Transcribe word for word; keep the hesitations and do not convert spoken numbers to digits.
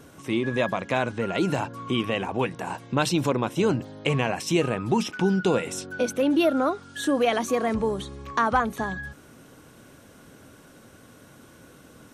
C I R de aparcar de la ida y de la vuelta. Más información en alasierraenbus punto es. Este invierno, sube a la Sierra en Bus. Avanza.